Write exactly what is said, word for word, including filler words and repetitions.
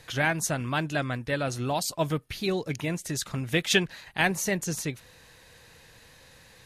grandson Mandla Mandela's loss of appeal against his conviction and sentencing.